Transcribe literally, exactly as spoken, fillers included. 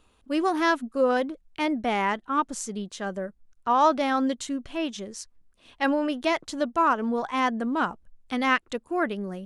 We will have good and bad opposite each other, all down the two pages, and when we get to the bottom we'll add them up and act accordingly.